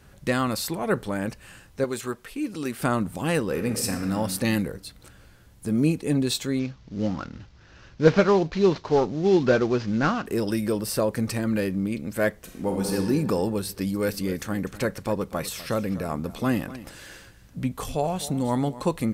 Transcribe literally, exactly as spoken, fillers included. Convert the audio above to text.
down a slaughter plant that was repeatedly found violating Salmonella standards. The meat industry won. The Federal Appeals Court ruled that it was not illegal to sell contaminated meat. In fact, what was illegal was the U S D A trying to protect the public by shutting down the plant. Because normal cooking